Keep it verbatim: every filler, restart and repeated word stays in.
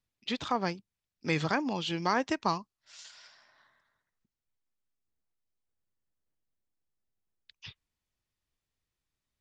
du travail. Mais vraiment, je ne m'arrêtais pas, hein.